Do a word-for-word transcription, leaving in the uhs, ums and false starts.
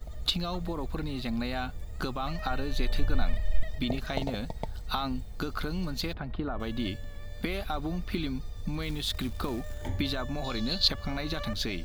थिङाव बर'फोरनि जेंनाया गोबां आरो जेथो गोनां। बिनिखायनो आं गोख्रों मोनसे थांखि लाबायदि बे आबुं फिल्म मेनुस्क्रिप्टखौ बिजाब महरैनो सेबखांनाय जाथोंसै।